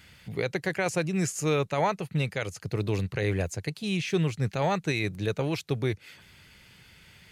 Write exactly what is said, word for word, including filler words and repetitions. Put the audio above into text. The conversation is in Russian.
Это как раз один из талантов, мне кажется, который должен проявляться. Какие еще нужны таланты для того, чтобы